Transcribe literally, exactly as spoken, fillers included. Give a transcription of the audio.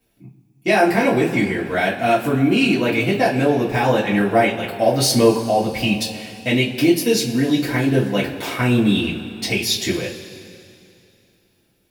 Yeah, I'm kind of with you here, Brad. Uh, for me, like it hit that middle of the palate, and you're right, like all the smoke, all the peat, and it gets this really kind of like piney taste to it.